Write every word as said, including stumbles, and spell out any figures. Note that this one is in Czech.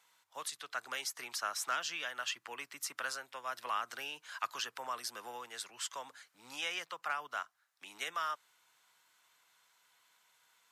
Hoci to tak mainstream sa snaží, aj naši politici prezentovať vládni, akože pomaly sme vo vojne s Ruskom, nie je to pravda. My nemáme